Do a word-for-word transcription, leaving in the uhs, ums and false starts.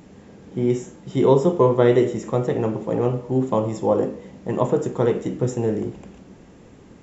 he's he also provided his contact number for anyone who found his wallet and offered to collect it personally